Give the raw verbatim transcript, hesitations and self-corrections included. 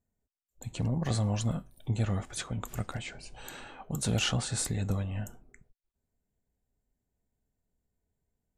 Таким образом можно героев потихоньку прокачивать. Вот завершилось исследование.